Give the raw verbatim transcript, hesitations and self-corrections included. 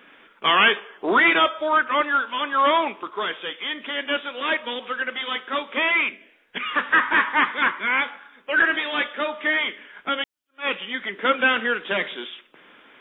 All right? Read up for it on your on your own, for Christ's sake. Incandescent light bulbs are going to be like cocaine. They're going to be like cocaine. I mean, imagine you can come down here to Texas,